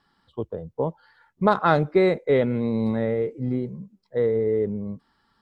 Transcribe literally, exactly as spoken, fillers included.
a suo tempo, ma anche ehm, gli, ehm,